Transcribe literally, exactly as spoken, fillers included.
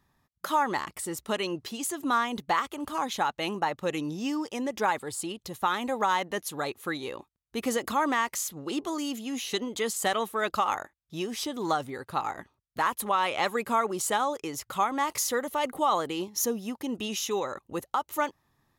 CarMax is putting peace of mind back in car shopping by putting you in the driver's seat to find a ride that's right for you. Because at CarMax, we believe you shouldn't just settle for a car. You should love your car. That's why every car we sell is CarMax certified quality, so you can be sure with upfront...